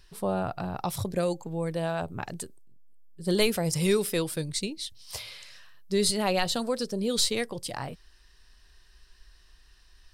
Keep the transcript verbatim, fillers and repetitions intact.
Of uh, afgebroken worden. Maar de, de lever heeft heel veel functies. Dus nou ja, zo wordt het een heel cirkeltje ei.